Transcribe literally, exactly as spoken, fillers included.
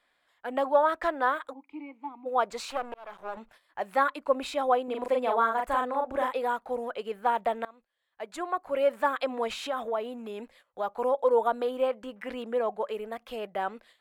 Naguo wa kana gukire thaa mugwanja cia mĩaraho thaa ikũmi cia hwaĩ-inĩ mũthenya wa gatano mbura igakorwo igithandana. Juma kũrĩ thaa ĩmwe cia hwaĩ-inĩ ũgakorwo ũrũgamĩire digrii mĩrongo ĩrĩ na kenda.